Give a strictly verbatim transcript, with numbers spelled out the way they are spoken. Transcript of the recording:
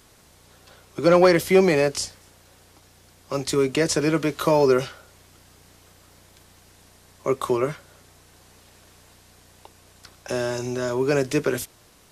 We're going to wait a few minutes until it gets a little bit colder or cooler. And uh, we're going to dip it a